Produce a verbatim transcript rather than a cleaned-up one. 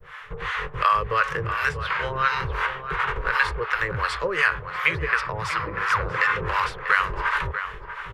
Uh, but in this one, I missed what the name was. Oh yeah, music is awesome in the boss Brown.